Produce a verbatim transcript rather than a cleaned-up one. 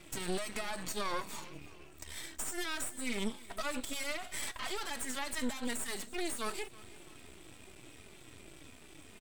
a legal job. Seriously, okay? Are you that is writing that message? Please, oh, if